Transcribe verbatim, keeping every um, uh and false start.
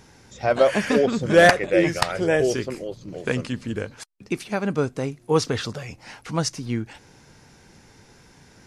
Have an awesome that day, is guys. Classic. Awesome, awesome, awesome. Thank you, Peter. If you're having a birthday or a special day, from us to you,